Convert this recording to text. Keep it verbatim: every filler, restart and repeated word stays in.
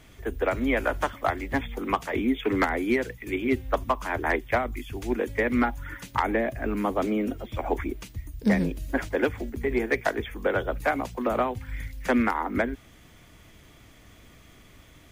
الدرامية لا تخضع لنفس المقاييس والمعايير اللي هي تطبقها الهيئة بسهولة تامة على المضامين الصحفية. يعني نختلف، وبالتالي هذاك علاش في البلاغة بتاعنا قلنا راهو ثم عمل